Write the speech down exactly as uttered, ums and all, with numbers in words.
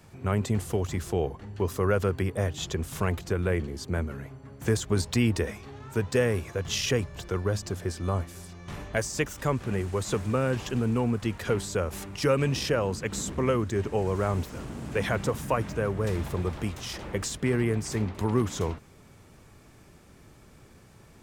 nineteen forty-four will forever be etched in Frank Delaney's memory. This was D-Day, the day that shaped the rest of his life. As sixth Company were submerged in the Normandy coast surf, German shells exploded all around them. They had to fight their way from the beach, experiencing brutal